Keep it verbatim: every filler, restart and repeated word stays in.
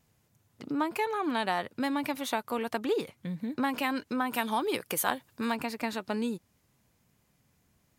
Man kan hamna där, men man kan försöka att låta bli. Mm-hmm. Man kan, man kan ha mjukisar, men man kanske kan köpa ny.